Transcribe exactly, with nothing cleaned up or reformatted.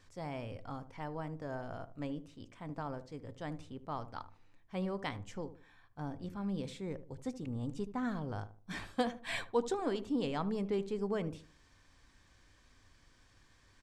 在呃台湾的媒体看到了这个专题报道，很有感触。呃，一方面也是我自己年纪大了，我终有一天也要面对这个问题。